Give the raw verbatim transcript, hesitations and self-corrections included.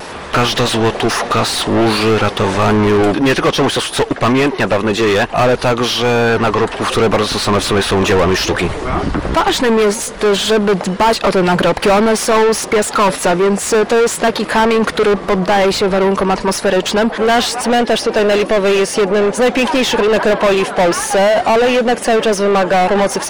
Każda złotówka służy ratowaniu nie tylko czemuś, co upamiętnia dawne dzieje, ale także nagrobków, które bardzo same w sobie są dziełami sztuki. Ważnym jest, żeby dbać o te nagrobki. One są z piaskowca, więc to jest taki kamień, który poddaje się warunkom atmosferycznym. Nasz cmentarz tutaj na Lipowej jest jednym z najpiękniejszych nekropolii w Polsce, ale jednak cały czas wymaga pomocy